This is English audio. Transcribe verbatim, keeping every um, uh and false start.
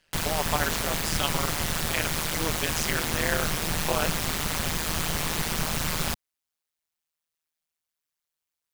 qualifiers throughout the summer, and a few events here and there, but